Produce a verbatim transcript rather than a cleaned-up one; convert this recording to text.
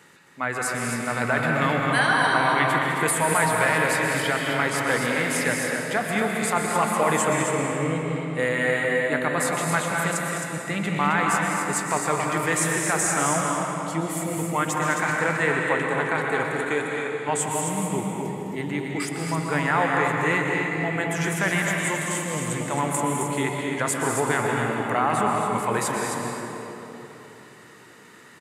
Mas, assim, na verdade, não. Normalmente, o pessoal mais velho, assim, que já tem mais experiência, já viu, que sabe que lá fora isso é muito comum, é, e acaba sentindo mais confiança, entende mais esse papel de diversificação que o fundo quant tem na carteira dele, pode ter na carteira, porque nosso fundo, ele costuma ganhar ou perder em momentos diferentes dos outros fundos. Então, é um fundo que já se provou ganhando no longo prazo, como eu falei, são